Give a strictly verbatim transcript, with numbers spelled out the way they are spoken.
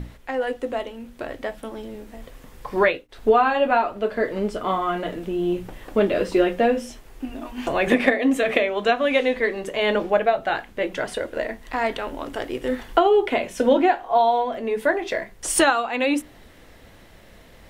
I like the bedding, but definitely a new bed. Great. What about the curtains on the windows? Do you like those? No. Don't like the curtains? Okay, we'll definitely get new curtains. And what about that big dresser over there? I don't want that either. Okay, so we'll get all new furniture. So I know you